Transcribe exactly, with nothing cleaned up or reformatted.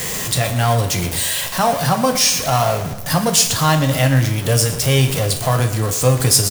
technology. How how much uh, how much time and energy does it take as part of your focus as